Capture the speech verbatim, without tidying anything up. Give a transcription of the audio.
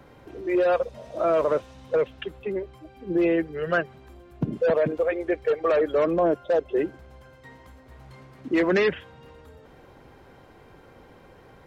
we are uh, restricting the women for entering the temple. I don't know exactly. Even if